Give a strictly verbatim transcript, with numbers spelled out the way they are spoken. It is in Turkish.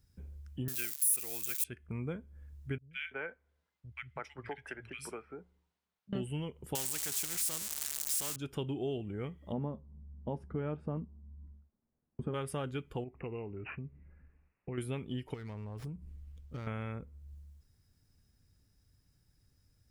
ince sıra olacak şeklinde. Bir de bak, bak bu çok kritik burası. Dozunu fazla kaçırırsan sadece tadı o oluyor ama az koyarsan bu sefer sadece tavuk tadı alıyorsun. O yüzden iyi koyman lazım. Ee,